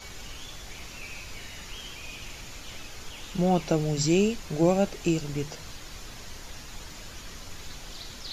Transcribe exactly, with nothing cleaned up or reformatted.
мотомузей город ирбит